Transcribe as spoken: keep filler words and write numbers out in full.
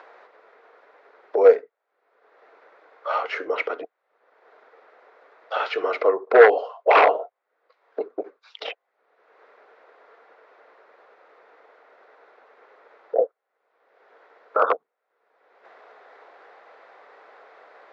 Ouais. Ah, tu manges pas du... Ah, tu manges pas le porc. Waouh.